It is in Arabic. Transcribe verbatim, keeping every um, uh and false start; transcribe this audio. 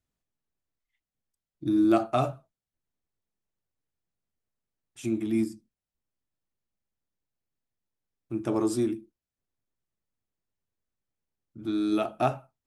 لا، مش انجليزي. انت برازيلي. لا.